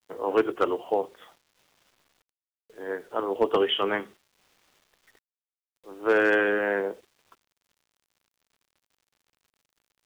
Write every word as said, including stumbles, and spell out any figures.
הוריד את הלוחות, הלוחות הראשונים. ו...